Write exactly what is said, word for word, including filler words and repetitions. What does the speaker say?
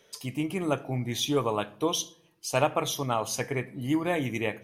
Els qui tinguin la condició d'electors serà personal secret lliure i directe.